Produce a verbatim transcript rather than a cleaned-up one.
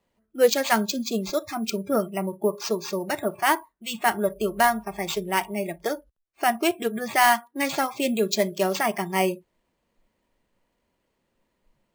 Người cho rằng chương trình rút thăm trúng thưởng là một cuộc xổ số bất hợp pháp, vi phạm luật tiểu bang và phải dừng lại ngay lập tức. Phán quyết được đưa ra ngay sau phiên điều trần kéo dài cả ngày.